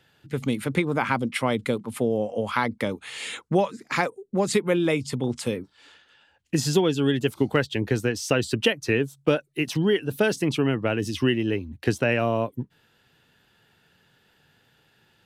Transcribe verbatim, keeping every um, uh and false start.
Of meat for people that haven't tried goat before or had goat, what how what's it relatable to? This is always a really difficult question because it's so subjective, but it's re- the first thing to remember about it is it's really lean because they are